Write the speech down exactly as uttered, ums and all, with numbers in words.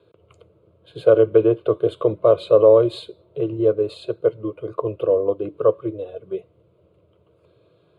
Si sarebbe detto che scomparsa Lois egli avesse perduto il controllo dei propri nervi.